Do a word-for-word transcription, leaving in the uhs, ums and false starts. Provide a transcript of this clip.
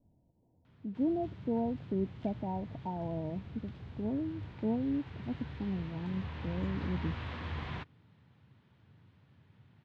Do make sure to check out our is it story stories. Episode twenty-one story. It will be